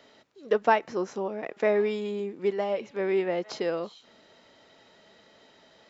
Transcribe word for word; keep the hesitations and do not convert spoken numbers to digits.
the vibes also right very relax very very chill